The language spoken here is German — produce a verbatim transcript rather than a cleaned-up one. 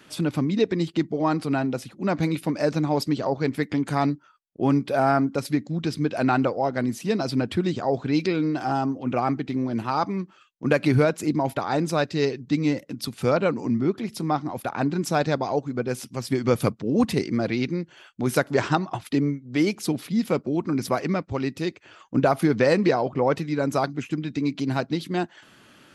zu einer Familie bin ich geboren, sondern dass ich unabhängig vom Elternhaus mich auch entwickeln kann und ähm, dass wir Gutes miteinander organisieren, also natürlich auch Regeln ähm, und Rahmenbedingungen haben. Und da gehört es eben auf der einen Seite, Dinge zu fördern und möglich zu machen, auf der anderen Seite aber auch über das, was wir über Verbote immer reden, wo ich sage, wir haben auf dem Weg so viel verboten und es war immer Politik und dafür wählen wir auch Leute, die dann sagen, bestimmte Dinge gehen halt nicht mehr.